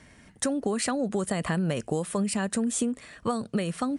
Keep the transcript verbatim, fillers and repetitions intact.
中国商务部在谈美国封杀中兴，望美方